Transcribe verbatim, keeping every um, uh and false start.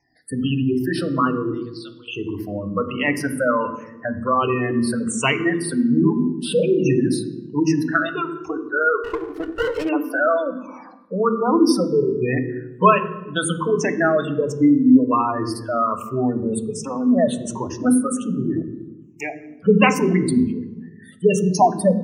to be the official minor league in some way, shape, or form. But the X F L has brought in some excitement, some new changes, which has kind of put the, put the N F L on notice a little bit. But there's some cool technology that's being utilized uh, for this. But so let me ask you this question. Let's, let's keep it real. Yeah. Because that's what we do here. Yes, we talk tech.